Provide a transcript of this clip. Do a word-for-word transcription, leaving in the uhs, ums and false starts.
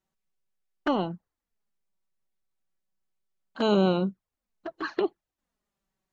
ค่ะเออ